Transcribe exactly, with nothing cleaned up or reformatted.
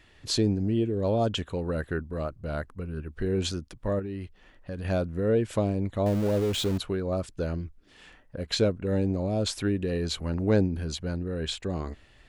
seen the meteorological record brought back, but it appears that the party had had very fine, calm weather since we left them, except during the last three days when wind has been very strong.